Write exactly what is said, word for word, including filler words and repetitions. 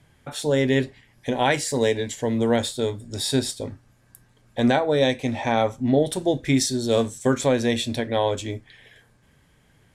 encapsulated and isolated from the rest of the system. And that way I can have multiple pieces of virtualization technology